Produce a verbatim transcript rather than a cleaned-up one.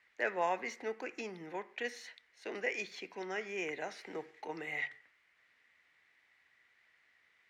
Det var visst noe innvortes som det ikke kunne gjøres noe med.